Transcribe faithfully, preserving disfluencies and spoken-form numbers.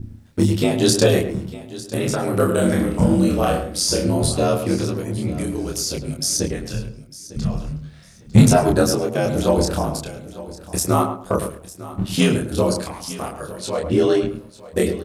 But you can't just take, any song we've ever done, anything with only like signal stuff, you know, because you can Google what signal, SIGINT. Anytime we've done stuff like that, there's always constant. It's not perfect. It's not human. There's always constant. It's not perfect. So ideally, they